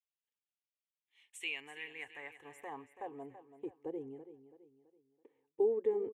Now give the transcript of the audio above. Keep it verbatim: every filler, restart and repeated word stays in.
Senare letade jag efter en stämpel men hittade ingen. Orden